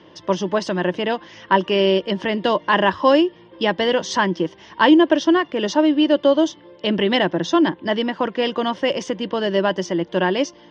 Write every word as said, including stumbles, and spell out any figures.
Por supuesto, me refiero al que enfrentó a Rajoy y a Pedro Sánchez. Hay una persona que los ha vivido todos en primera persona. Nadie mejor que él conoce ese tipo de debates electorales.